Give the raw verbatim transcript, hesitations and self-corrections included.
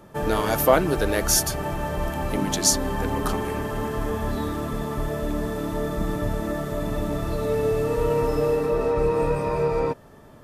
Now have fun with the next images that will come in.